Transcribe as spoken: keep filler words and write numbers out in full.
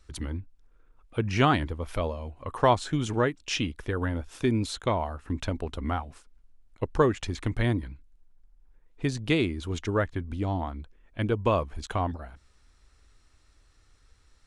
a giant of a fellow, across whose right cheek there ran a thin scar from temple to mouth, approached his companion. His gaze was directed beyond and above his comrade.